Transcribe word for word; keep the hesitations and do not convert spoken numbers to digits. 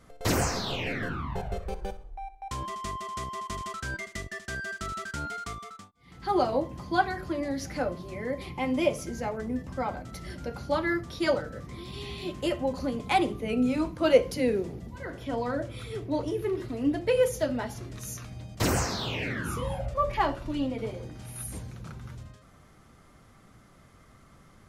Hello, Clutter Cleaners Co. here, and this is our new product, the Clutter Killer. It will clean anything you put it to. Clutter Killer will even clean the biggest of messes. See, look how clean it is.